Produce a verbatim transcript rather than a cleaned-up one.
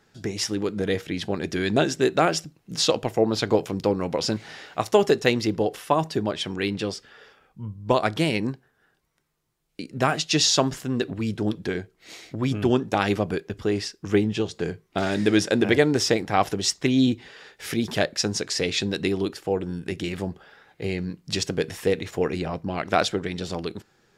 basically what the referees want to do, and that's the that's the sort of performance I got from Don Robertson. I thought at times he bought far too much from Rangers, but again, that's just something that we don't do. We mm. don't dive about the place. Rangers do. And there was in the beginning of the second half, there was three free kicks in succession that they looked for and they gave him um, just about the thirty, forty yard mark. That's where Rangers are looking for.